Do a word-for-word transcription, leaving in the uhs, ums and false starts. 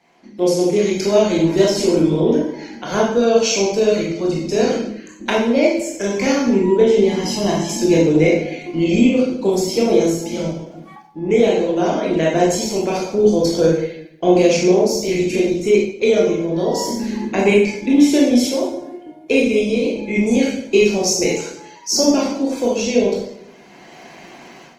Dans son territoire et ouvert sur le monde, rappeur, chanteur et producteur, Hamlet incarne une nouvelle génération d'artistes gabonais, libres, conscients et inspirants. Né à Gamba, il a bâti son parcours entre engagement, spiritualité et indépendance, avec une seule mission, éveiller, unir et transmettre. Son parcours forgé entre